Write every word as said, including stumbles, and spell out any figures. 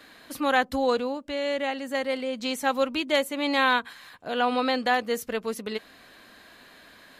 Moratoriu pe realizarea legii. S-a vorbit de asemenea la un moment dat despre posibilitatea